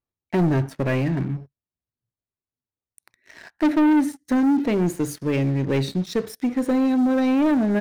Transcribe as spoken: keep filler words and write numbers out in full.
And that's what I am. I've always done things this way in relationships because I am what I am, and